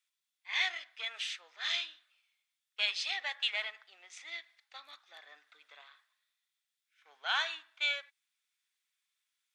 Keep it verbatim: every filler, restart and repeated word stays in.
Әр көн шулай, кәҗә бәтиләрен имезеп, тамакларын туйдыра. Шулай итеп,